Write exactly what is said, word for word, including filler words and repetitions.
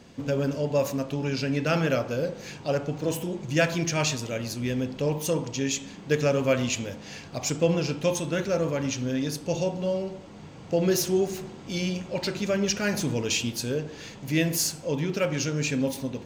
pełen obaw natury, że nie damy rady, ale po prostu w jakim czasie zrealizujemy to, co gdzieś deklarowaliśmy. A przypomnę, że to, co deklarowaliśmy, jest pochodną pomysłów i oczekiwań mieszkańców Oleśnicy, więc od jutra bierzemy się mocno do